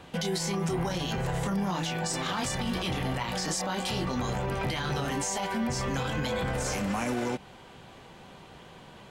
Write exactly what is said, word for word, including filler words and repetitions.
Introducing the Wave from Rogers. High-speed internet access by cable modem. Download in seconds, not minutes. In my world.